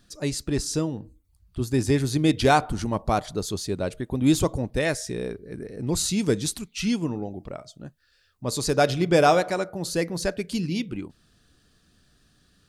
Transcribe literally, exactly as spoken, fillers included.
a expressão dos desejos imediatos de uma parte da sociedade, porque quando isso acontece é, é nocivo, é destrutivo no longo prazo, né? Uma sociedade liberal é aquela que consegue um certo equilíbrio